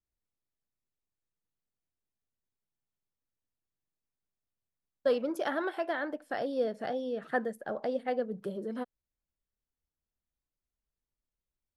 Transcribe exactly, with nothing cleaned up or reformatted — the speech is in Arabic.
طيب انتي اهم حاجة عندك في اي في اي حدث او اي حاجة بتجهزي لها؟